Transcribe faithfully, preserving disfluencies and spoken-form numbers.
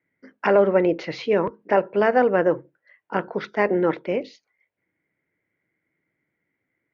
A la urbanització del Pla del Badó, al costat nord-est.